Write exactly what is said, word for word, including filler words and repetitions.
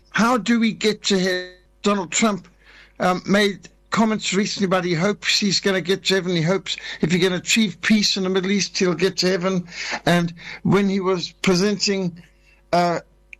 how do we get to here? Donald Trump um, made comments recently about he hopes he's going to get to heaven. He hopes if he can achieve peace in the Middle East, he'll get to heaven. And when he was presenting uh,